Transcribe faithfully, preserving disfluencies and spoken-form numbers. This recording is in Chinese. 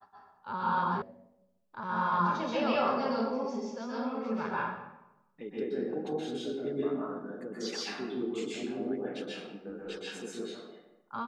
啊啊，就是没有那个公子生入是吧？哎，对，公子生的编码的一个强度会趋于另外一个程的层次上面。